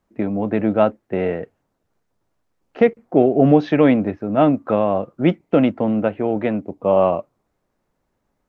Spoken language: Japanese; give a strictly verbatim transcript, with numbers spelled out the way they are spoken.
っていうモデルがあって、結構面白いんですよ。なんか、ウィットに富んだ表現とか、